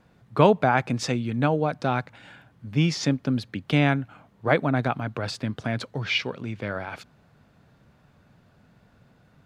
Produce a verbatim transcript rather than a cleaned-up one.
Go back and say, you know what, doc? These symptoms began right when I got my breast implants or shortly thereafter.